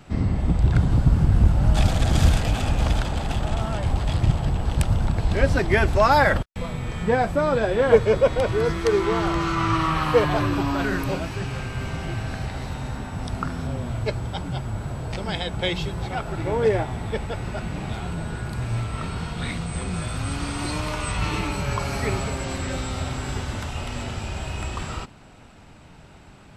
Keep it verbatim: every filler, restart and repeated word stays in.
It's a good flyer. Yeah, I saw that, yeah. That's pretty wild. Somebody had patience. I got pretty good. Oh, yeah.